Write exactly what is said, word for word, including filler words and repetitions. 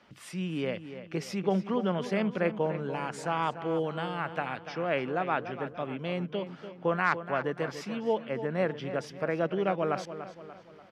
che si concludono sempre con la saponata, cioè il lavaggio del pavimento con acqua, detersivo ed energica sfregatura con la